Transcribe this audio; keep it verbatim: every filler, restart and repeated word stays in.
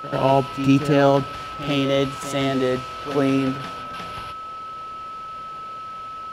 They're all detailed, painted, sanded, cleaned.